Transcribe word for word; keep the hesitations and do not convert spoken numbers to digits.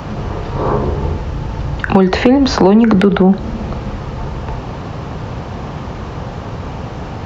мультфильм слоник дуду